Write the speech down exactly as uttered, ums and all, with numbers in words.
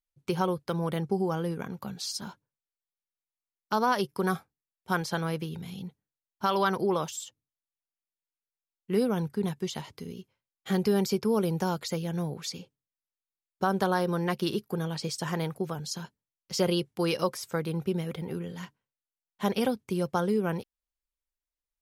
haluttomuuden puhua Lyran kanssa. Avaa ikkuna, hän sanoi viimein. Haluan ulos. Lyran kynä pysähtyi. Hän työnsi tuolin taakse ja nousi. Pantalaimon näki ikkunalasissa hänen kuvansa. Se riippui Oxfordin pimeyden yllä. Hän erotti jopa Lyran